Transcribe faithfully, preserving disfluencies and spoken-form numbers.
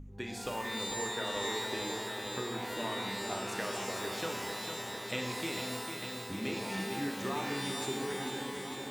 These songs in the workout are being heard from uh, Scouts about your show. And again, maybe you're driving you to work